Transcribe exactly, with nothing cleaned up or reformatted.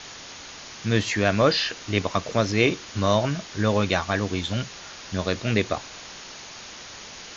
Monsieur Hamoche, les bras croisés, morne, le regard à l'horizon, ne répondait pas.